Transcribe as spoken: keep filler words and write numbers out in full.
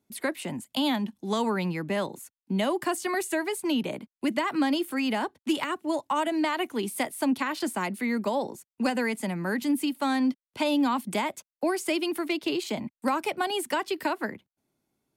subscriptions and lowering your bills. No customer service needed. With that money freed up, the app will automatically set some cash aside for your goals. Whether it's an emergency fund, paying off debt, or saving for vacation, Rocket Money's got you covered.